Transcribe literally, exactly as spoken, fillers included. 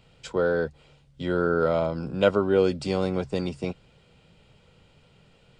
where you're um, never really dealing with anything